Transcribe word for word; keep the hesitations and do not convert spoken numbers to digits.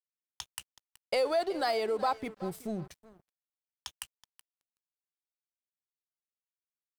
Ewedu na Yoruba people food.